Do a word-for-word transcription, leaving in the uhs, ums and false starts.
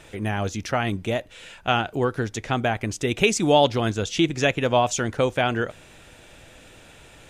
right now as you try and get uh, workers to come back and stay. Casey Wall joins us, Chief Executive Officer and co-founder